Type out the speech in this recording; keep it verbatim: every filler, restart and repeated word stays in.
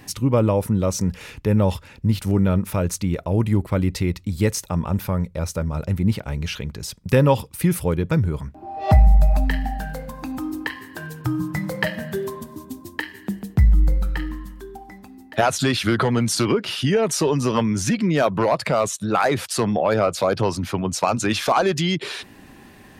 drüber laufen lassen. Dennoch nicht wundern, falls die Audioqualität jetzt am Anfang erst einmal ein wenig eingeschränkt ist. Dennoch viel Freude beim Hören. Herzlich willkommen zurück hier zu unserem Signia Broadcast live zum EuHA zwanzig fünfundzwanzig. Für alle die,